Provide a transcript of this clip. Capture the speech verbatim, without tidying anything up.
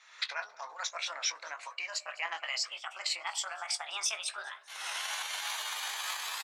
Algunes persones surten enfortides perquè han après i reflexionat sobre l'experiència viscuda.